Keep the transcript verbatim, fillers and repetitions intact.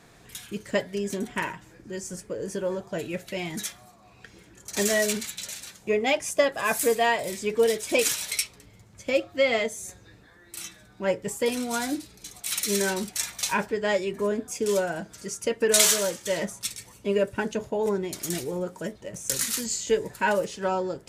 you cut these in half. This is what it'll look like, your fan. And then your next step after that is you're going to take take this, like the same one, you know. After that, you're going to uh, just tip it over like this. And you're going to punch a hole in it, and it will look like this. So this is how it should all look.